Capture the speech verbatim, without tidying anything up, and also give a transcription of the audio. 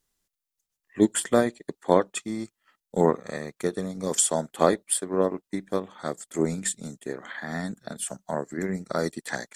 Looks like a party or a gathering of some type. Several people have drinks in their hand and some are wearing I D tags.